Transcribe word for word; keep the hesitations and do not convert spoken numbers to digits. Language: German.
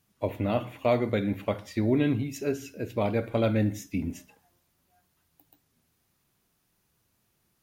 Auf Nachfrage bei den Fraktionen hieß es, es war der Parlamentsdienst.